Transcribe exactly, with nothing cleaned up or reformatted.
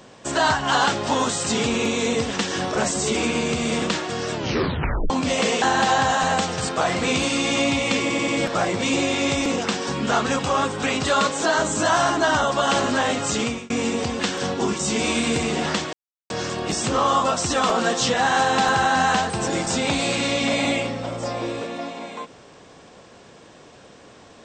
Отпусти, прости, умеет, пойми, пойми, нам любовь придется заново найти, уйти и снова все начать. Лети.